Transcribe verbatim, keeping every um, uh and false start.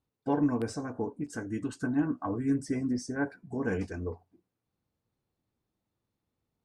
Porno bezalako hitzak dituztenean audientzia indizeak gora egiten du.